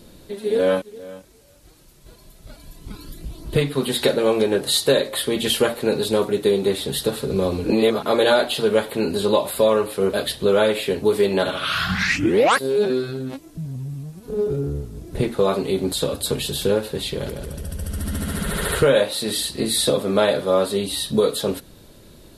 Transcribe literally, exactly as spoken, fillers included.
Yeah. People just get the wrong end of the sticks. We just reckon that there's nobody doing decent stuff at the moment. I mean, I actually reckon that there's a lot of forum for exploration within that. People haven't even sort of touched the surface yet. Chris is, is sort of a mate of ours. He's worked on